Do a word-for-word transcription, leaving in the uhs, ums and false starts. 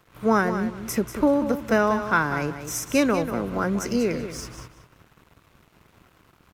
One, to pull the fell hide skin over one's ears.